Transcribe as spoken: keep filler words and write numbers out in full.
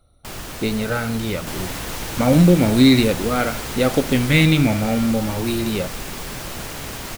yenye rangi ya blue. Maumbo mawili ya duara yako pembeni mwa maumbo mawili ya